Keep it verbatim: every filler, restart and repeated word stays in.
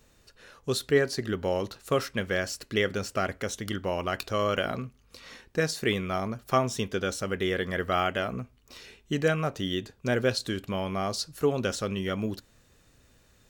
och spred sig globalt först när väst blev den starkaste globala aktören. Dessförinnan fanns inte dessa värderingar i världen. I denna tid, när väst utmanas från dessa nya mot